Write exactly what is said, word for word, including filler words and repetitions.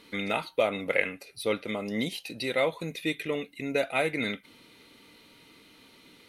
Wenn im Nachbarn brennt, sollte man nicht die Rauchentwicklung in der eigenen